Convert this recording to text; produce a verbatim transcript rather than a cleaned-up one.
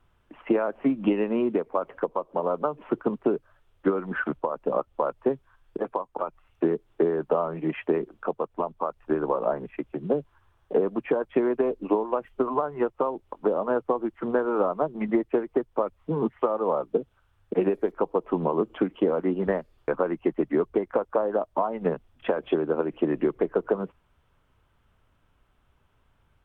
siyasi geleneğiyle parti kapatmalardan sıkıntı görmüş bir parti AK Parti. Refah Partisi e, daha önce işte kapatılan partileri var aynı şekilde. E, bu çerçevede zorlaştırılan yasal ve anayasal hükümlere rağmen Milliyetçi Hareket Partisi'nin ısrarı vardı. H D P kapatılmalı, Türkiye aleyhine hareket ediyor. P K K ile aynı çerçevede hareket ediyor. P K K'nın